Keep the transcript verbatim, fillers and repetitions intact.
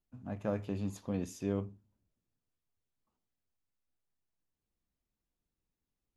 naquela que a gente se conheceu.